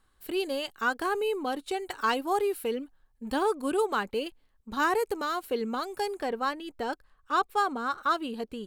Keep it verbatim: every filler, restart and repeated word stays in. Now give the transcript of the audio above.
ફ્રીને આગામી merchant Ivory film 'the ગુરુ' માટે ભારતમાં ફિલ્માંકન કરવાની તક આપવામાં આવી હતી.